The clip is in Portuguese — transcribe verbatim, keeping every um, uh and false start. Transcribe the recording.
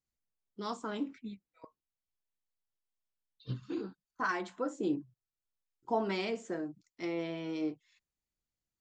Nossa, ela é incrível. Tá, é tipo assim, começa. é,